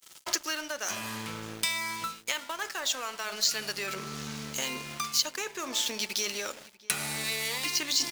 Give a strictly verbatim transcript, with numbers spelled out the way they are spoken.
Yaptıklarında da. Yani bana karşı olan davranışlarında diyorum. Yani şaka yapıyormuşsun gibi geliyor. Bir türlü ciddi